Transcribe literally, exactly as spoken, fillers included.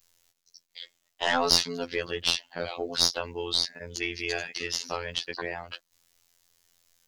Alice from the village, her horse stumbles, and Livia is thrown to the ground.